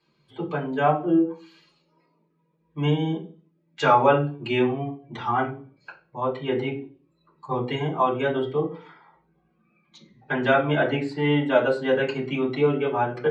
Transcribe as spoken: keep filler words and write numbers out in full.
तो पंजाब में चावल, गेहूँ, धान बहुत ही अधिक होते हैं और यह दोस्तों पंजाब में अधिक से ज़्यादा से ज़्यादा खेती होती है और यह भारत का